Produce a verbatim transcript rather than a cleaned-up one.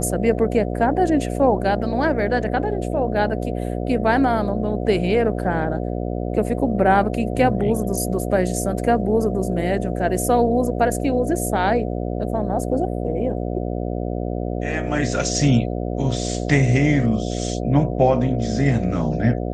sabia? Porque cada gente folgada, não é verdade? É cada gente folgada que, que vai na, no, no terreiro, cara, que eu fico brava, que, que abusa dos, dos pais de santo, que abusa dos médiums, cara, e só usa, parece que usa e sai. Eu falo, nossa, coisa feia. É, mas assim, os terreiros não podem dizer não, né?